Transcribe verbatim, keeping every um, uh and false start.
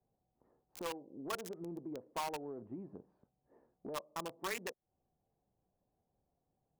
So what does it mean to be a follower of Jesus? Well, I'm afraid that